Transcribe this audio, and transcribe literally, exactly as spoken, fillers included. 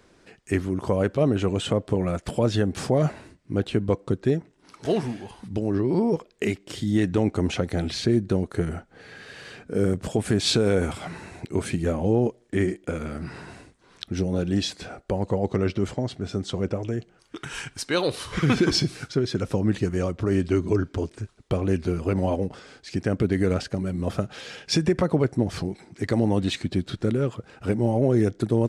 Et vous ne le croirez pas, mais je reçois pour la troisième fois Mathieu Bock-Côté. Bonjour. Bonjour, et qui est donc, comme chacun le sait, donc euh, euh, professeur au Figaro et euh, journaliste, pas encore au Collège de France, mais ça ne saurait tarder. Espérons. c'est, vous savez, c'est la formule qu'avait employée De Gaulle pour t- parler de Raymond Aron, ce qui était un peu dégueulasse quand même. Mais enfin, c'était pas complètement faux. Et comme on en discutait tout à l'heure, Raymond Aron est